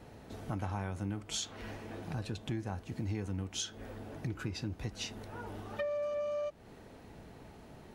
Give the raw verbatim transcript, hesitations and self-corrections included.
and the higher the notes. I'll just do that. You can hear the notes increase in pitch.